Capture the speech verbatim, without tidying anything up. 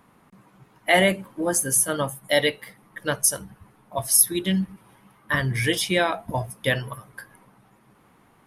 Erik was the son of Erik Knutsson of Sweden and Richiya of Denmark.